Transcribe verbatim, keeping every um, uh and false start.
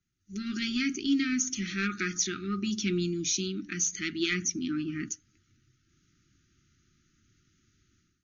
واقعیت این است که هر قطره آبی که می نوشیم از طبیعت می آید.